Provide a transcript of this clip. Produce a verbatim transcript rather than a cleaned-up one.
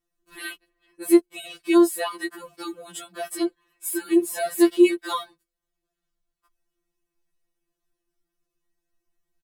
Zic dic eu seau de când omul jugațen, să înțeasă chircam.